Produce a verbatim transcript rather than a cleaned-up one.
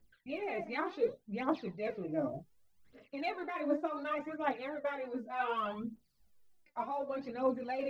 Yes, y'all should y'all should definitely go. And everybody was so nice. It's like everybody was um a whole bunch of nosy ladies.